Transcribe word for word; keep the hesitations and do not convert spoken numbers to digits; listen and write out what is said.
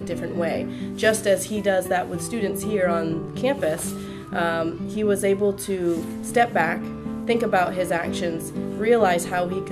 a different way. Just as he does that with students here on campus, um, he was able to step back, think about his actions, realize how he could